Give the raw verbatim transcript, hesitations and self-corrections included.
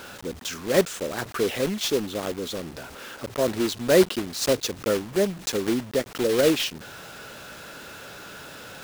the dreadful apprehensions I was under upon his making such a peremptory declaration.